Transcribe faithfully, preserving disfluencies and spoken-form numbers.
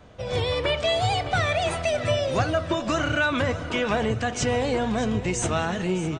వలపు గుర్రమెక్కి వనిత చేయమంది స్వారీ.